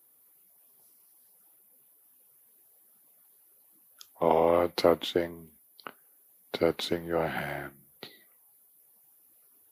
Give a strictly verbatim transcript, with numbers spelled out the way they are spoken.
or touching, touching your hand.